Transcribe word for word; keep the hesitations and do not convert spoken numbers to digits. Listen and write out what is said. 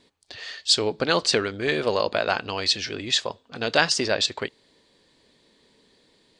So being able to remove a little bit of that noise is really useful. And Audacity is actually quite